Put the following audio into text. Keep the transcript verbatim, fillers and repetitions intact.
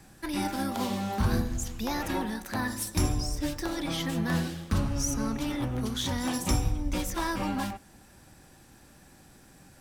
Bientôt leur trace et sur tous les chemins, ensemble ils pourchassent des soirs au matin.